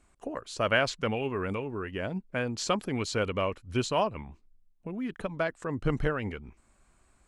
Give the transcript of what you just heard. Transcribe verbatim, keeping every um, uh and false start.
Of course, I've asked them over and over again, and something was said about this autumn, when we had come back from Pimperingen.